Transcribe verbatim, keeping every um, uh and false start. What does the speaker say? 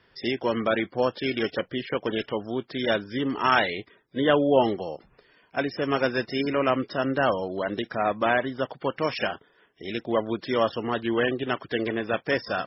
si kwamba ripoti iliyochapishwa kwenye tovuti ya Zim-Ai ni ya uongo. Alisema gazeti hilo la mtandao huandika habari za kupotosha ili kuwavutia wasomaji wengi na kutengeneza pesa